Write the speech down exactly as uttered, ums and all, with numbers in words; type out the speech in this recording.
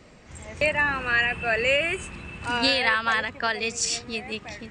ये रहा हमारा कॉलेज, ये रहा हमारा कॉलेज, ये देखिए।